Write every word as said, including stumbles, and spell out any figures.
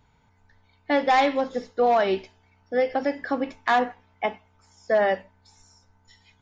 Her diary was destroyed, so they couldn't commit out excerpts.